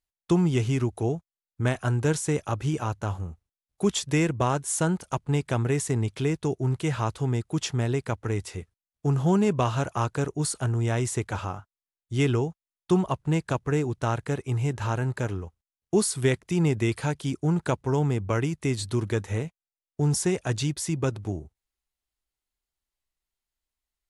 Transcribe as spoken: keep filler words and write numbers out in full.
तुम यही रुको, मैं अंदर से अभी आता हूँ। कुछ देर बाद संत अपने कमरे से निकले तो उनके हाथों में कुछ मैले कपड़े थे। उन्होंने बाहर आकर उस अनुयायी से कहा, ये लो, तुम अपने कपड़े उतारकर इन्हें धारण कर लो। उस व्यक्ति ने देखा कि उन कपड़ों में बड़ी तेज दुर्गंध है, उनसे अजीब सी बदबू